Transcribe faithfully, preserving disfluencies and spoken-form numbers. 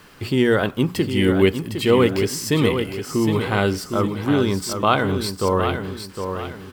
Hear an interview Hear with an interview Joey Kissimmee, who has a really inspiring story.